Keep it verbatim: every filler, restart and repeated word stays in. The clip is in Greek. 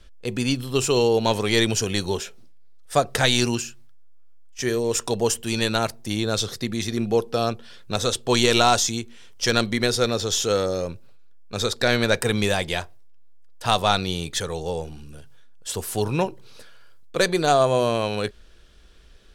επειδή τούτος ο μαυρογέριμος ο λίγος φακαΐρους και ο σκοπός του είναι να έρθει, να σας χτυπήσει την πόρτα, να σας πογελάσει και να μπει μέσα να σας, να σας κάνει με τα κρεμμυδάκια, ταβάνι, ξέρω εγώ, στο φούρνο, πρέπει να